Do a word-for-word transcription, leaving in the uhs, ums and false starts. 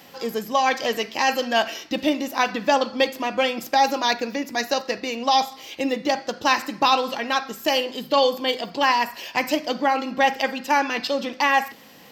is as large as a chasm. The dependence I've developed makes my brain spasm. I convince myself that being lost in the depth of plastic bottles are not the same as those made of glass. I take a grounding breath every time my children ask,